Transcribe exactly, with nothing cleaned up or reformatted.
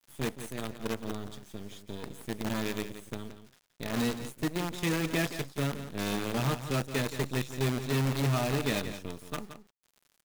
sürekli seyahatlere falan çıksam, işte istediğim her yere gitsem. Yani istediğim şeyleri gerçekten e, rahat rahat gerçekleştirebileceğim bir hale gelmiş olsam